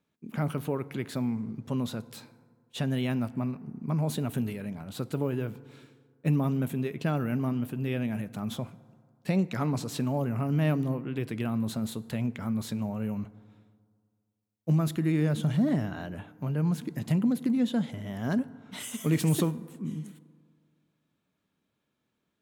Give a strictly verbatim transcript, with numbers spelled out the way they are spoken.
kanske folk liksom på något sätt känner igen att man, man har sina funderingar. Så att det var ju det, en man med funderingar, Claro, en man med funderingar heter han. Så tänker han massa scenarion. Han är med om något, lite grann och sen så tänker han några scenarion. Om man skulle göra så här. Och man skulle, tänk om man skulle göra så här. Och liksom så